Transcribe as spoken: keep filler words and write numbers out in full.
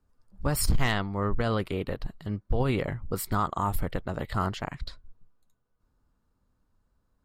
West Ham were relegated and Bowyer was not offered another contract.